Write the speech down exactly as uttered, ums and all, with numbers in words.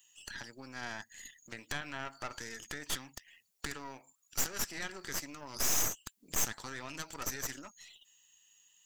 alguna ventana, parte del techo, pero ¿sabes qué? Algo que sí nos sacó de onda, por así decirlo,